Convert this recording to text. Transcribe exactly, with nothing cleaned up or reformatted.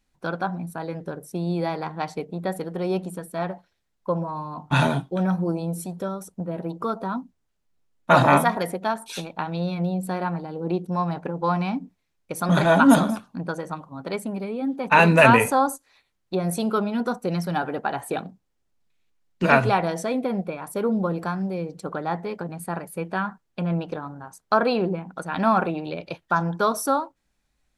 tortas me salen torcidas, las galletitas. El otro día quise hacer como unos budincitos de ricota. Bueno, esas Ajá, recetas que a mí en Instagram el algoritmo me propone, que son tres pasos. ajá. Entonces son como tres ingredientes, tres Ándale, pasos, y en cinco minutos tenés una preparación. Y claro. claro, yo intenté hacer un volcán de chocolate con esa receta en el microondas. Horrible, o sea, no horrible, espantoso.